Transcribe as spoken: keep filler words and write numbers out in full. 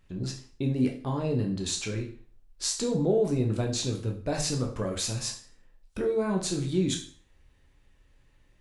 in the iron industry, still more the invention of the Bessemer process, threw out of use